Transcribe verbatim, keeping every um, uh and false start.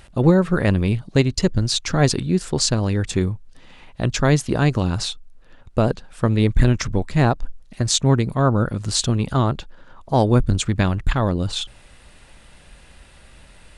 Aware of her enemy, Lady Tippins tries a youthful sally or two, and tries the eyeglass, but from the impenetrable cap and snorting armor of the stony aunt, all weapons rebound powerless.